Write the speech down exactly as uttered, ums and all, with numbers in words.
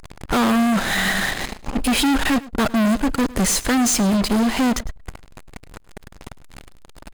Oh, if you had but never got this fancy into your head.